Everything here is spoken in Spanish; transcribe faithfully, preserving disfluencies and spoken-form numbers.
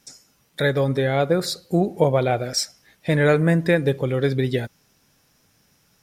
Redondeados u ovaladas, generalmente de colores brillantes.